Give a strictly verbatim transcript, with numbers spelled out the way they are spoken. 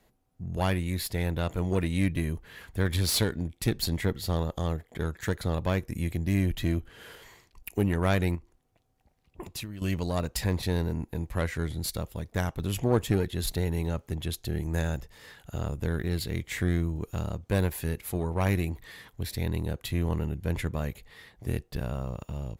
why do you stand up and what do you do? There are just certain tips and trips on, a, on or tricks on a bike that you can do to, when you're riding, to relieve a lot of tension and, and pressures and stuff like that. But there's more to it just standing up than just doing that. Uh, there is a true uh, benefit for riding with standing up too on an adventure bike that uh, uh,